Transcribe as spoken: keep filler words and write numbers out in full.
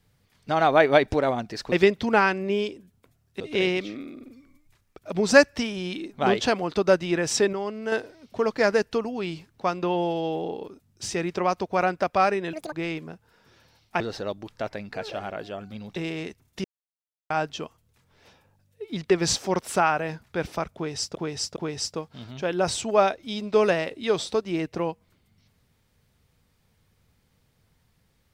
No, no, vai, vai pure avanti, scusa. Hai ventuno anni e Musetti vai. Non c'è molto da dire se non quello che ha detto lui quando si è ritrovato quaranta pari nel game. Se l'ho buttata in caciara già al minuto. E ti raggio. Il deve sforzare per far questo, questo, questo. Uh-huh. Cioè la sua indole è, io sto dietro,